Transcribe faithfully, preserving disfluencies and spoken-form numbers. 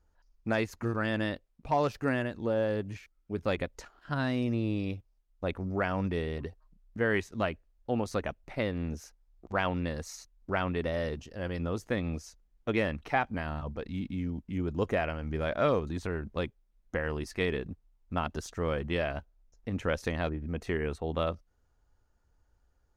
nice granite, polished granite ledge with like a tiny, like rounded, very like almost like a pen's roundness, rounded edge. And I mean, those things, again, cap now, but you, you, you would look at them and be like, oh, these are like barely skated, not destroyed. Yeah. It's interesting how these materials hold up.